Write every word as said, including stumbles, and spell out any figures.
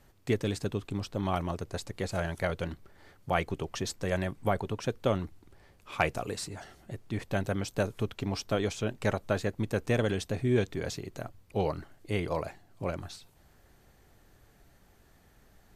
tieteellistä tutkimusta maailmalta tästä kesäajan käytön vaikutuksista, ja ne vaikutukset on haitallisia. Että yhtään tämmöistä tutkimusta, jossa kerrottaisiin, että mitä terveydellistä hyötyä siitä on, ei ole olemassa.